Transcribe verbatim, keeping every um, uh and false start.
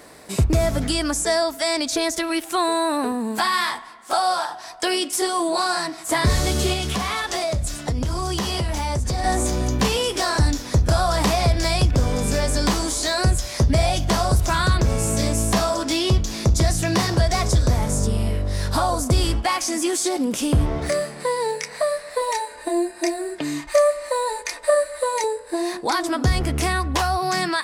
Never give myself any chance to reform. Five, four, three, two, one. Time to kick habits. A new year has just begun. Go ahead, make those resolutions. Make those promises so deep. Just remember that your last year holds deep actions you shouldn't keep. Watch my bank account grow and my